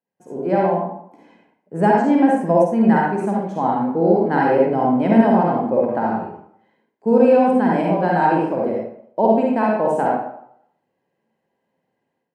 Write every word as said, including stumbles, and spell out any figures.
udialo? Začneme s vlastným nápisom článku na jednom nemenovanom portáli. Kuriózna nehoda na východe. Opitá posad.